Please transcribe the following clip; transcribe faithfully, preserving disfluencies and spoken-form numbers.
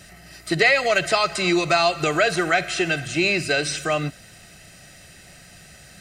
Today I want to talk to you about the resurrection of Jesus from